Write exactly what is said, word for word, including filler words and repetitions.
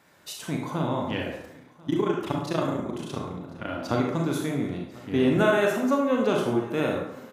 시총이 커요. 예. 이걸 담지 않으면 못 쫓아갑니다. 예. 자기 펀드 수익률이. 예. 옛날에 삼성전자 좋을 때